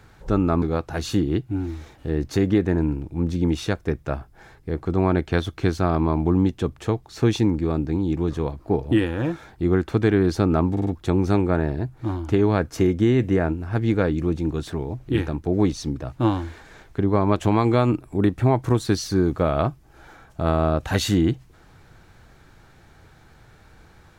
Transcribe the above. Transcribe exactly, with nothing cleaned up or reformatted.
어떤 나무가 다시 음. 재개되는 움직임이 시작됐다. 그동안에 계속해서 아마 물밑 접촉, 서신 교환 등이 이루어져 왔고 예. 이걸 토대로 해서 남북 정상 간의 어. 대화 재개에 대한 합의가 이루어진 것으로 예. 일단 보고 있습니다. 어. 그리고 아마 조만간 우리 평화 프로세스가 아, 다시